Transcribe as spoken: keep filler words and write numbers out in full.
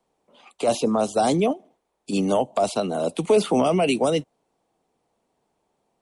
que hace más daño y no pasa nada. Tú puedes fumar marihuana y